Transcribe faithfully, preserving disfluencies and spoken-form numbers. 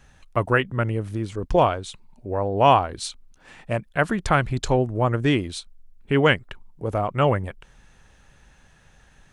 A great many of these replies were lies, and every time he told one of these, he winked without knowing it.